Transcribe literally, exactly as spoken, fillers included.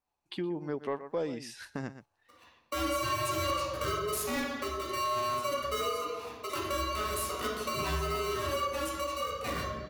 que o meu próprio país.